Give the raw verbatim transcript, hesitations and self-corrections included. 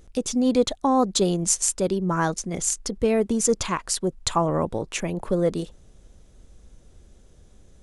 It needed all Jane's steady mildness to bear these attacks with tolerable tranquility.